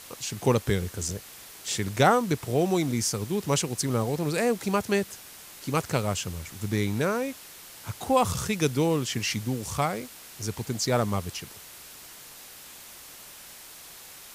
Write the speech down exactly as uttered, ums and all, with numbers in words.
של כל הפרק הזה. של גם בפרומואים להישרדות, מה שרוצים להראות לנו זה, אה, הוא כמעט מת. כמעט קרה שם משהו. ובעיניי, הכוח הכי גדול של שידור חי, זה פוטנציאל המוות שבו.